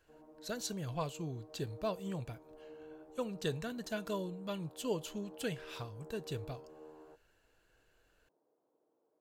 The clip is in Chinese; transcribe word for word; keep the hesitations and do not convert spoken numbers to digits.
三十秒话术简报应用版，用简单的架构帮你做出最好的简报。